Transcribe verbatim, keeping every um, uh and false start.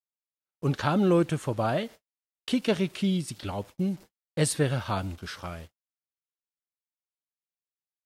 und kamen Leute vorbei, Kikeriki, sie glaubten, es wäre Hahnengeschrei.